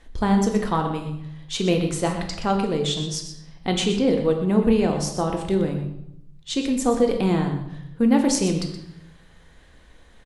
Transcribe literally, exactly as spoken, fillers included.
plans of economy, she made exact calculations, and she did what nobody else thought of doing. She consulted Anne, who never seemed